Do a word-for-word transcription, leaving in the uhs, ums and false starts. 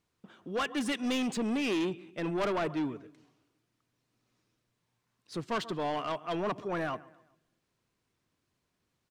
What does it mean to me, and what do I do with it? So first of all, I, I want to point out